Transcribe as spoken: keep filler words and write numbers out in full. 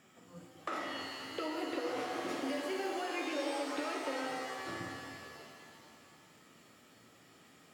Tomato, जैसे मैं बोल रही थी वैसे टोमेटो।